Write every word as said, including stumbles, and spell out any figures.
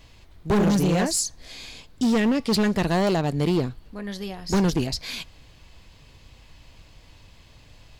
Buenos días. Y Ana, que es la encargada de la lavandería. Buenos días. Buenos días.